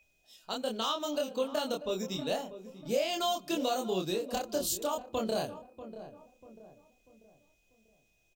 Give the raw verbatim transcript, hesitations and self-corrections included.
அந்த நாமங்கள் கொண்ட அந்த பகுதியில ஏனோக்குன்னு வரும்போது கர்த்தர் ஸ்டாப் பண்றார்.